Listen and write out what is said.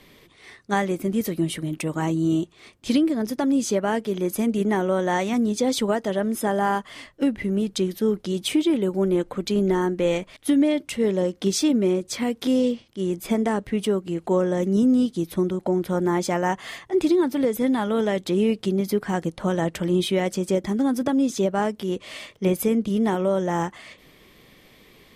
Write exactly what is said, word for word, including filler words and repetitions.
nga le zen di zo yong shu gen zhe ga yin ti ring gen zu dam ni xie ba ge le zen di na lo la ya ni jia shu ga da ram sa la u pu mi zhi zu gi qu ri le gu ne ku ji nan be zu me chui le gi xi me cha gi gi chen da pu jo gi go le ni ni gi cong du gong co na xia la an ti ring zu le zen na lo la zhe yu gi ni zu ka ge to la chu lin xu ya jie jie tan dong zu dam ni xie ba ge le zen di na lo la